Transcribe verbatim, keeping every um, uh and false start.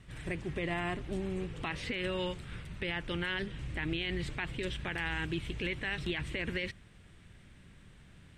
Recuperar un paseo peatonal, también espacios para bicicletas y hacer de